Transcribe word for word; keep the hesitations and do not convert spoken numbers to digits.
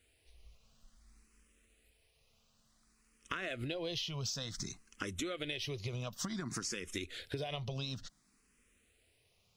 I have no issue with safety. I do have an issue with giving up freedom for safety because I don't believe